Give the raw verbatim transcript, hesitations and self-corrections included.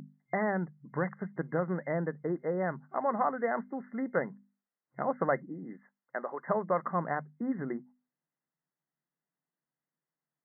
And breakfast that doesn't end at eight a.m. I'm on holiday, I'm still sleeping. I also like ease, and the Hotels dot com app easily